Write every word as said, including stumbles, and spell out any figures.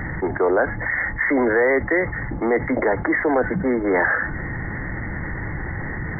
κιόλας, συνδέεται με την κακή σωματική υγεία.